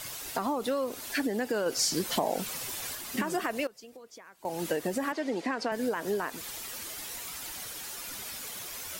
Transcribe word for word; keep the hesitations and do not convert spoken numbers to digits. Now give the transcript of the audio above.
然后我就看着那个石头，它是还没有经过加工的，可是它就是你看得出来是蓝蓝。